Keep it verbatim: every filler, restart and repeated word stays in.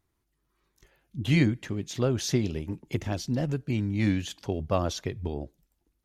Due to its low ceiling, it has never been used for basketball.